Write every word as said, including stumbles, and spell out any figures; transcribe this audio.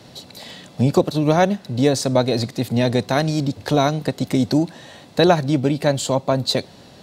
Mengikut pertuduhan, dia sebagai eksekutif niaga tani di Klang ketika itu telah diberikan suapan cek